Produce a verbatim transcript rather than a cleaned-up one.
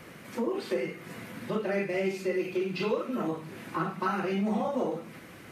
Forse potrebbe essere che il giorno appare nuovo